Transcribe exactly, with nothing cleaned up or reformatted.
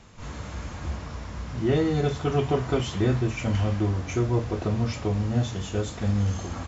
Я ей расскажу только в следующем году учеба, потому что у меня сейчас каникулы.